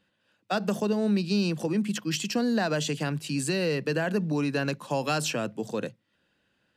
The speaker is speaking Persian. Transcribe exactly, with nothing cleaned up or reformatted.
بعد به خودمون میگیم خب این پیچ گوشتی چون لبش کم تیزه به درد بریدن کاغذ شاید بخوره.